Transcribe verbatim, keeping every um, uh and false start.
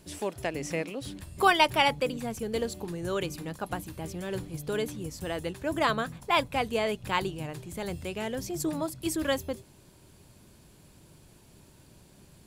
fortalecerlos. Con la caracterización de los comedores y una capacitación a los gestores y gestoras del programa, la Alcaldía de Cali garantiza la entrega de los insumos y su respeto.